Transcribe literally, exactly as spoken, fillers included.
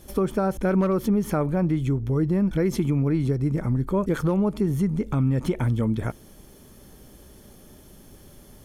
داشته است. در مراسم سوگند جو بایدن رئیس جمهوری جدید آمریکا اقدامات ضد امنیتی انجام دهد.